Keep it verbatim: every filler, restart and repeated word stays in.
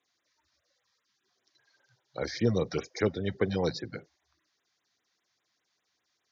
Афина ты что-то не поняла тебя.